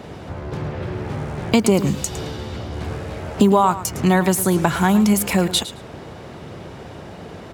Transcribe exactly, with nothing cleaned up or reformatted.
It didn't. He walked nervously behind his coach